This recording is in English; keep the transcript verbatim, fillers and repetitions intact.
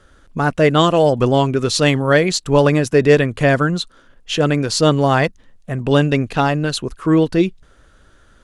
Might they not all belong to the same race, dwelling as they did in caverns, shunning the sunlight, and blending kindness with cruelty?